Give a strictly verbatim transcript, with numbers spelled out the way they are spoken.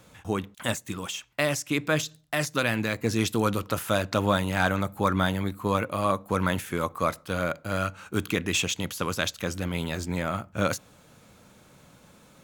hogy ez tilos. Ehhez képest ezt a rendelkezést oldotta fel tavaly nyáron a kormány, amikor a kormányfő akart ötkérdéses népszavazást kezdeményezni a